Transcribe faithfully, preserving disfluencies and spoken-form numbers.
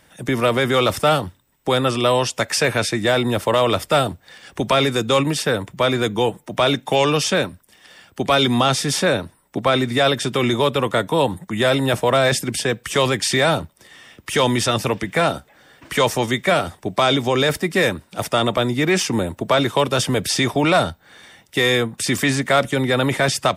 Επιβραβεύει όλα αυτά που ένας λαός τα ξέχασε για άλλη μια φορά όλα αυτά, που πάλι δεν τόλμησε, που πάλι, δεν κο... που πάλι κόλωσε, που πάλι μάσησε, που πάλι διάλεξε το λιγότερο κακό, που για άλλη μια φορά έστριψε πιο δεξιά, πιο μισανθρωπικά, πιο φοβικά, που πάλι βολεύτηκε. Αυτά να πανηγυρίσουμε, που πάλι χόρτασε με ψίχουλα και ψηφίζει κάποιον για να μην χάσει τα